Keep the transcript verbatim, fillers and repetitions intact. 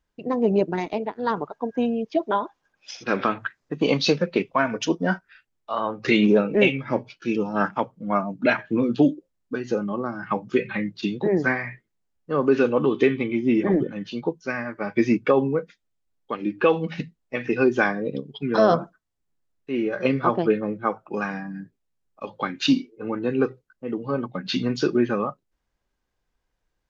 kỹ năng nghề nghiệp mà em đã làm ở các công ty trước đó. Dạ vâng, thế thì em xin phép kể qua một chút nhé. Ờ, thì ờ, Ừ, em học thì là học ờ, Đại học Nội vụ, bây giờ nó là Học viện Hành chính Quốc ừ, gia. Nhưng mà bây giờ nó đổi tên thành cái gì Học ừ. viện Hành chính Quốc gia và cái gì công ấy, quản lý công ấy. Em thì hơi dài ấy, em cũng không nhớ lắm. Ờ, Thì ờ, em học ok. về ngành học là ở quản trị nguồn nhân lực, hay đúng hơn là quản trị nhân sự bây giờ á.